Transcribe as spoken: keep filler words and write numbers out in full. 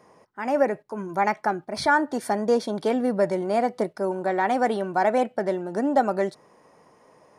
அனைவருக்கும் வணக்கம். பிரசாந்தி சந்தேஷின் கேள்வி பதில் நேரத்திற்கு உங்கள் அனைவரையும் வரவேற்பதில் மிகுந்த மகிழ்ச்சி.